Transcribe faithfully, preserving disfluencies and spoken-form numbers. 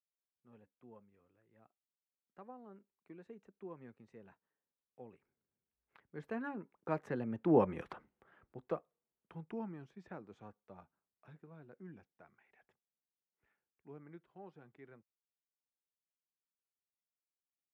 noille tuomioille. Ja tavallaan kyllä se itse tuomiokin siellä oli. Myös tänään katselemme tuomiota, mutta tuon tuomion sisältö saattaa aika lailla yllättää meidät. Luemme nyt Hosean kirjan